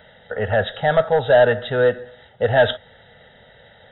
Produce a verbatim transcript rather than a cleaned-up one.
It has chemicals added to it. It has